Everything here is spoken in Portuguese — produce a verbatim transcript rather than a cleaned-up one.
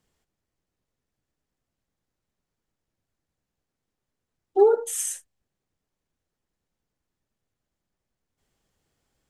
Putz,